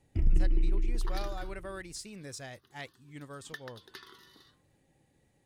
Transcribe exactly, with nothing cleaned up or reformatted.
Ted and Beetlejuice? Well, I would have already seen this at, at Universal or